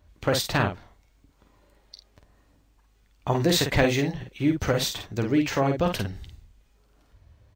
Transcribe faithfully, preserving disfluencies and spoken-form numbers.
press tab. On this occasion you pressed the retry button.